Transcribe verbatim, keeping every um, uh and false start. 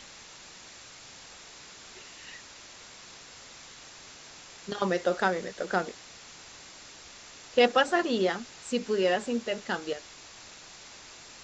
No, me toca a mí, me toca a mí. ¿Qué pasaría si pudieras intercambiar